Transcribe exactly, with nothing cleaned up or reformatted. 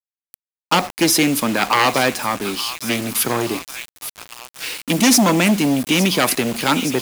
Abgesehen von der Arbeit habe ich wenig Freude. In diesem Moment, in dem ich auf dem Krankenbett